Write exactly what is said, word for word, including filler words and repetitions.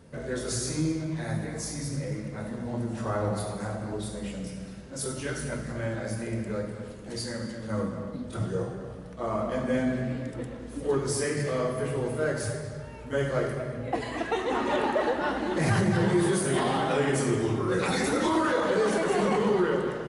There's a scene, and in season eight, I think we're going through trials when having hallucinations. And so Jed's gonna come in as Nate and be like, hey Sam, you know, time to go. Uh, and then, for the sake of visual effects, make like, he's just like, I think it's in the blooper reel. I think it's in the blooper reel. It is, it's in the blooper reel.